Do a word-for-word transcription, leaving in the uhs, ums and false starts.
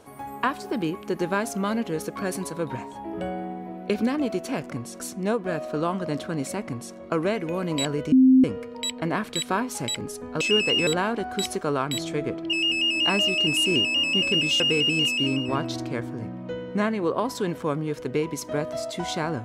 After the beep, the device monitors the presence of a breath. If Nanny detects no breath for longer than twenty seconds, a red warning L E D will blink, and after five seconds, assure that your loud acoustic alarm is triggered. As you can see, you can be sure baby is being watched carefully. Nanny will also inform you if the baby's breath is too shallow.